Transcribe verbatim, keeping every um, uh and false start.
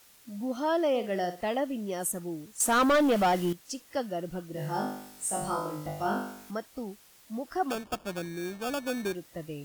ಗುಹಾಲಯಗಳ ತಳವಿನ್ಯಾಸವು ಸಾಮಾನ್ಯವಾಗಿ ಚಿಕ್ಕ ಗರ್ಭಗೃಹ, ಸಭಾಮಂಟಪ ಮತ್ತು ಮುಖಮಂಟಪವನ್ನು ಒಳಗೊಂಡಿರುತ್ತದೆ.